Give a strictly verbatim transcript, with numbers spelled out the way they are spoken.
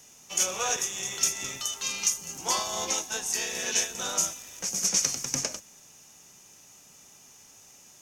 Говорит, молодо зелено.